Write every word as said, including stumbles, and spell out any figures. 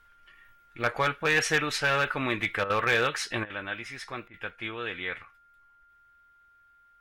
la cual puede ser usada como indicador redox en el análisis cuantitativo del hierro.